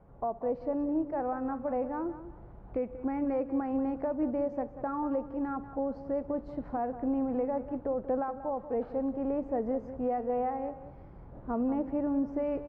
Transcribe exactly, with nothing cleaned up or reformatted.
Operation ही करवाना पड़ेगा। Treatment एक महीने का भी दे सकता हूँ, लेकिन आपको उससे कुछ फ़र्क नहीं मिलेगा कि टोटल आपको ऑपरेशन के लिए सजेस्ट किया गया है। हमने फिर उनसे